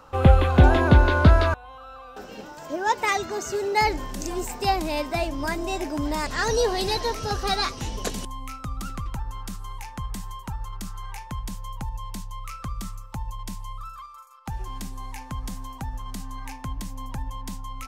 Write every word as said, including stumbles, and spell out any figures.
हेवातालको सुन्दर दृश्य हेर्दै मन्दिर घुम्न आउने होइन त पोखरा।